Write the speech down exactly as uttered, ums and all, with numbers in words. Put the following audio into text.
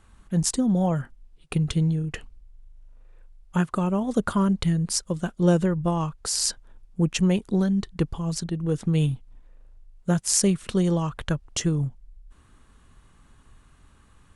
And still more, he continued. I've got all the contents of that leather box which Maitland deposited with me. That's safely locked up too.